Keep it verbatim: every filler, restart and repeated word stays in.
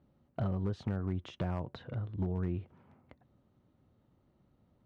a listener reached out, uh, Lori,